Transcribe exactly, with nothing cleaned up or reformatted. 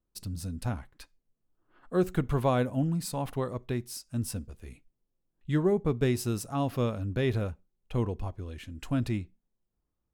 systems intact. Earth could provide only software updates and sympathy. Europa bases Alpha and Beta, total population twenty.